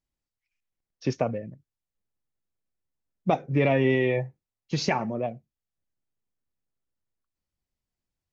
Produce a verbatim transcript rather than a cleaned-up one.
ci sta bene. Beh, direi ci siamo, dai.